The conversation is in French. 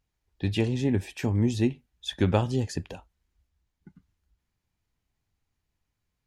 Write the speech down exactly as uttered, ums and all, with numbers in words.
de diriger le futur musée, ce que Bardi accepta.